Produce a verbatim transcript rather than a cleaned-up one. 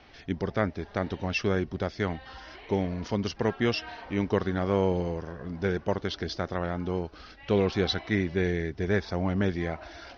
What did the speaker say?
importante, tanto con axuda da Diputación, con fondos propios e un coordinador de deportes que está traballando todos os días aquí de, de dez a unha e media